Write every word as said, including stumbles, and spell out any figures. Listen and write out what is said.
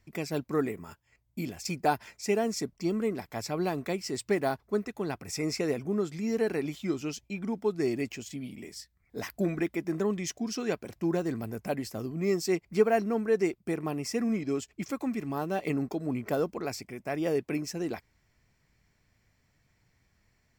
al problema. Y la cita será en septiembre en la Casa Blanca y se espera cuente con la presencia de algunos líderes religiosos y grupos de derechos civiles. La cumbre, que tendrá un discurso de apertura del mandatario estadounidense, llevará el nombre de Permanecer Unidos y fue confirmada en un comunicado por la secretaria de prensa de la